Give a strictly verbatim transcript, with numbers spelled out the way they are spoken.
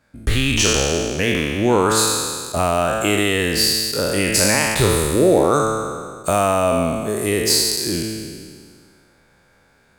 Beetle made worse. Uh, it is, uh, it's an act of war. Um, it's...